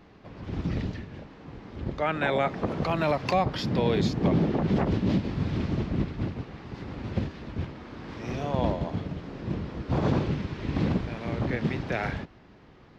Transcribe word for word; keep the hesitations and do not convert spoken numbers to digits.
Kannella, kannella kaksitoista. Joo. Täällä on oikein mitään.